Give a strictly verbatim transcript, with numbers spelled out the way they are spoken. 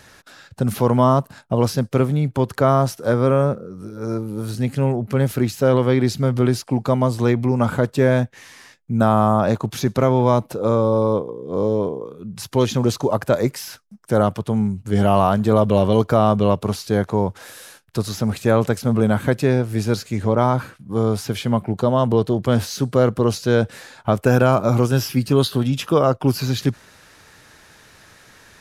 ten formát a vlastně první podcast ever vzniknul úplně freestylový, kdy jsme byli s klukama z labelu na chatě na jako připravovat uh, uh, společnou desku Akta X, která potom vyhrála Anděla, byla velká, byla prostě jako to, co jsem chtěl, tak jsme byli na chatě v Jizerských horách se všema klukama, bylo to úplně super prostě a tehda hrozně svítilo sluníčko a kluci se šli